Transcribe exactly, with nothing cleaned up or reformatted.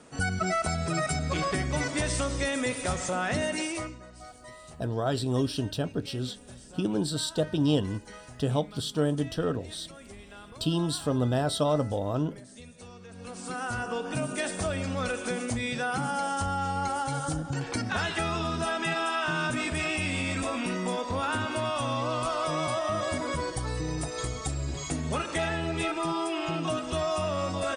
And rising ocean temperatures, humans are stepping in to help the stranded turtles. Teams from the Mass Audubon